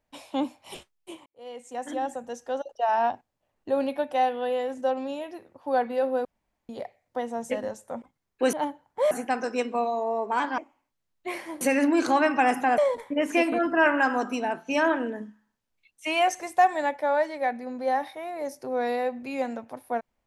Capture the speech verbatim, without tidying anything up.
Eh, sí hacía bastantes cosas, ya lo único que hago es dormir, jugar videojuegos y pues hacer esto. Pues así tanto tiempo vaga. Eres muy joven para estar así. Tienes que Sí. encontrar una motivación. Sí, es que también acabo de llegar de un viaje, estuve viviendo por fuera